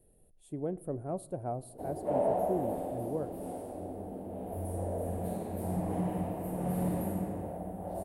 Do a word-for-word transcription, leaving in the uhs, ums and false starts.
She went from house to house asking for food and work.